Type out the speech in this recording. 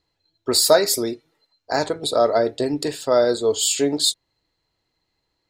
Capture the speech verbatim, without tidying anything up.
Precisely, atoms are identifiers of strings.